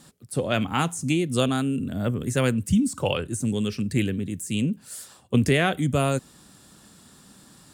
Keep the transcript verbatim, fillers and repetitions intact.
zu eurem Arzt geht, sondern äh, ich sage mal, ein Teams-Call ist im Grunde schon Telemedizin. Und der über